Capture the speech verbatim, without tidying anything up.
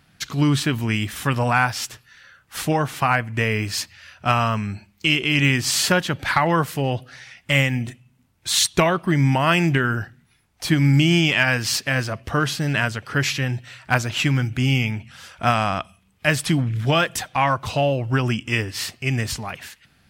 exclusively for the last four or five days. Um, it, it is such a powerful and stark reminder to me as as a person, as a Christian, as a human being, uh, as to what our call really is in this life.